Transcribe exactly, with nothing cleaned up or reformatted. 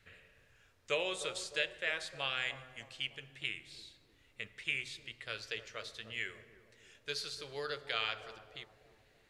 Those of steadfast mind you keep in peace, in peace because they trust in you. This is the word of God for the people.